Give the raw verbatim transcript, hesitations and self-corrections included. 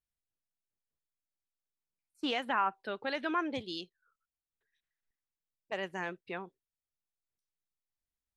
Sì, esatto, quelle domande lì, per esempio.